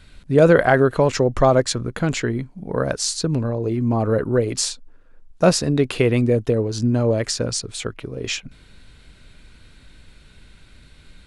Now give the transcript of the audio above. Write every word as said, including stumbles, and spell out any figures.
The other agricultural products of the country were at similarly moderate rates, thus indicating that there was no excess of circulation.